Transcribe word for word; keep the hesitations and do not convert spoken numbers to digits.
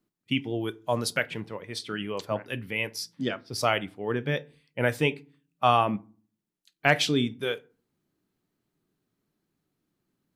people with on the spectrum throughout history who have helped right. advance yeah. society forward a bit. And I think um, actually the